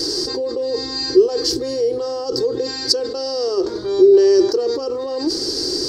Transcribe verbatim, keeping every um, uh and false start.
కుడు లక్ష్మీనాథుడిచ్చట నేత్రపర్వం